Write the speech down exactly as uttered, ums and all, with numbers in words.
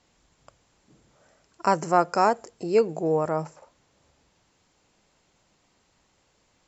адвокат егоров